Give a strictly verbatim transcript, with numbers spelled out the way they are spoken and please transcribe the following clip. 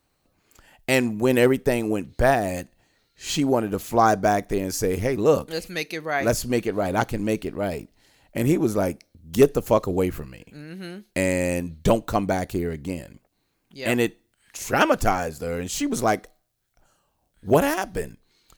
And when everything went bad, she wanted to fly back there and say, hey, look. Let's make it right. Let's make it right. I can make it right. And he was like, get the fuck away from me. Mm-hmm. And don't come back here again. Yep. And it traumatized her. And she was like, what happened?